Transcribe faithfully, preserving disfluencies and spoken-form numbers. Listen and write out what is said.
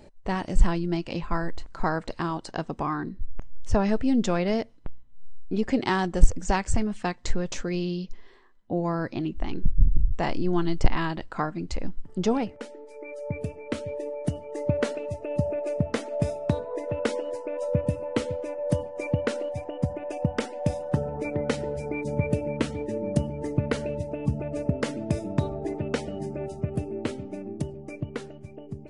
That is how you make a heart carved out of a barn. So I hope you enjoyed it. You can add this exact same effect to a tree or anything that you wanted to add carving to. Enjoy!